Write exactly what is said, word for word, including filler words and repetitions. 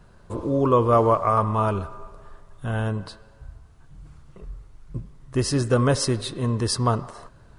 all of our a'mal. And this is the message in this month.